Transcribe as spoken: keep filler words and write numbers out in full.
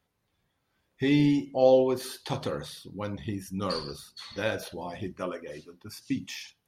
He always stutters when he's nervous, that's why he delegated the speech.